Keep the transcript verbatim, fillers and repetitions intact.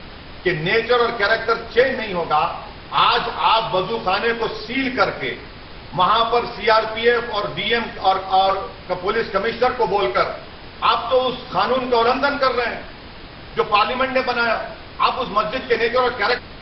कि नेचर और character change नहीं होगा। आज आप वजूखाने को सील करके वहां पर सीआरपीएफ और डीएम और, और पुलिस कमिश्नर को बोलकर आप तो उस कानून का उल्लंघन कर रहे हैं जो पार्लियामेंट ने बनाया। आप उस मस्जिद के नेचर और कैरेक्टर